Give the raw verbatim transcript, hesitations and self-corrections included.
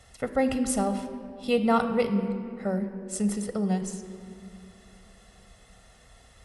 For Frank himself, he had not written her since his illness.